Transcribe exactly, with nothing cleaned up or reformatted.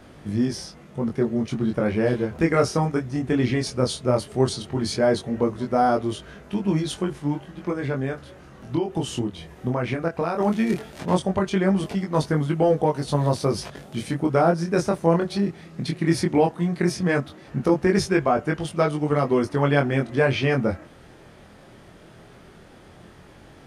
vis, quando tem algum tipo de tragédia. Integração de inteligência das, das forças policiais com o banco de dados, tudo isso foi fruto de planejamento do COSUD, numa agenda clara, onde nós compartilhamos o que nós temos de bom, quais são as nossas dificuldades, e dessa forma a gente, a gente cria esse bloco em crescimento. Então ter esse debate, ter a possibilidade dos governadores, ter um alinhamento de agenda